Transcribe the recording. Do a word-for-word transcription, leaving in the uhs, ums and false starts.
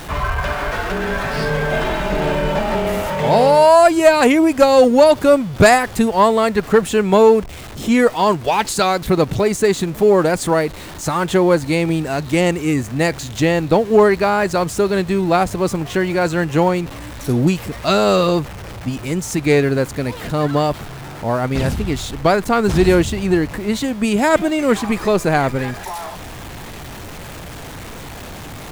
Oh yeah, here we go. Welcome back to online decryption mode here on Watch Dogs for the PlayStation four. That's right, Sancho West Gaming again is next gen. Don't worry guys, I'm still gonna do Last of Us. I'm sure you guys are enjoying the week of the Instigator that's gonna come up, or I mean I think it should, by the time this video it should either it should be happening or it should be close to happening.